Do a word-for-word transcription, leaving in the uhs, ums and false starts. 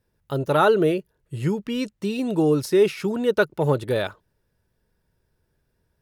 अंतराल में, यूपी तीन गोल से शून्य तक पहुंच गया.